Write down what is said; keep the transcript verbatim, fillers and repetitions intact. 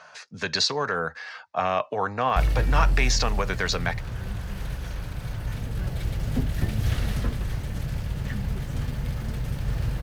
the disorder uh, or not, but not based on whether there's a mechanism.